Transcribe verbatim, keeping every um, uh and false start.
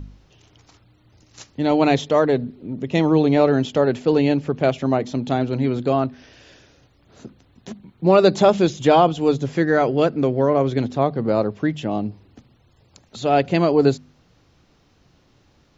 You know, when I started, became a ruling elder and started filling in for Pastor Mike sometimes when he was gone, one of the toughest jobs was to figure out what in the world I was going to talk about or preach on. So I came up with this